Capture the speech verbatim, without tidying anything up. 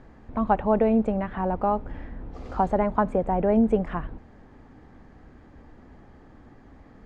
ต้องขอโทษด้วยจริงๆนะคะแล้วก็ขอแสดงความเสียใจด้วยจริงๆค่ะ